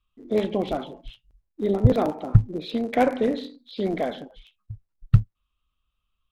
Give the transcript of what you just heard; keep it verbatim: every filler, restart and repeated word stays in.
els dos asos. I la més alta de cinc cartes, cinc asos.